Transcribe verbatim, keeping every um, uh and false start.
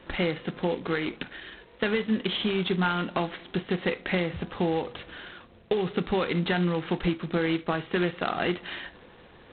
peer support group. There isn't a huge amount of specific peer support or support in general for people bereaved by suicide.